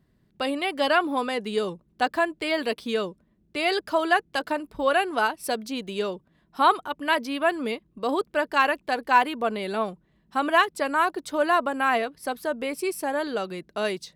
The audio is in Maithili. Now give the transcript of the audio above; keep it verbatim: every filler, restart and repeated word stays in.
पहिने गरम होमय दियौ तखन तेल रखियौ, तेल खौलत तखन फोरन वा सब्जी दियौ, हम अपना जीवनमे बहुत प्रकारक तरकारी बनौलहुँ, हमरा चनाक छोला बनायब सबसँ बेसी सरल लगैत अछि।